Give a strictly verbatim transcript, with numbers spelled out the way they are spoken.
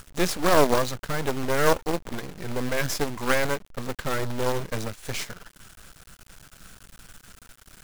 This well was a kind of narrow opening in the massive granite of the kind known as a fissure.